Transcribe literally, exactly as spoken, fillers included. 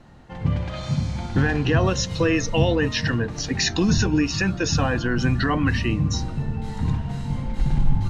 Vangelis plays all instruments, exclusively synthesizers and drum machines.